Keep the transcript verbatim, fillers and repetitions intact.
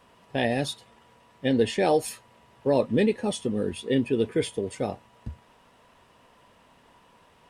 passed, and the shelf brought many customers into the crystal shop.